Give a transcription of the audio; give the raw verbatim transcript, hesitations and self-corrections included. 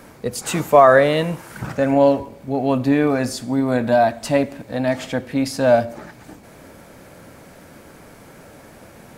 it's too far in, then we'll, what we'll do is we would uh, tape an extra piece of